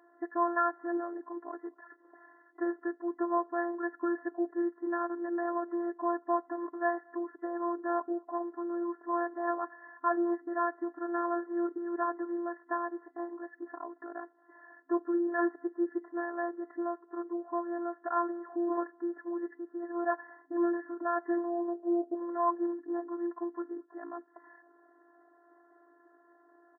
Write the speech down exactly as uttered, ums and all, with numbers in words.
Jako nacionalni kompozitor. Deset putovao po Engleskoj sakupljajući narodne melodije koje potom West uspevao da ukomponuju u svoja dela, ali inspiraciju pronalazio i u radovima starih engleskih autora. Toplina, specifična elegičnost, produhovljenost, ali i humor tih muzičkih izvora imali su značajnu ulogu u mnogim njegovim kompozicijama.